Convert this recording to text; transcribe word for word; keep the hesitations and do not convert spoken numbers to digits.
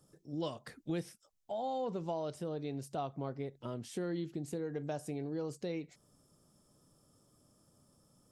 Look, with all the volatility in the stock market, I'm sure you've considered investing in real estate.